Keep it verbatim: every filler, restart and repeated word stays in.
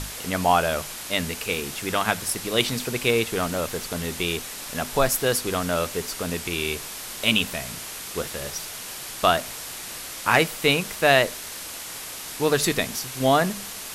in Yamato in the cage. We don't have the stipulations for the cage. We don't know if it's going to be an apuestas. We don't know if it's going to be anything with this. But I think that, well, there's two things. One,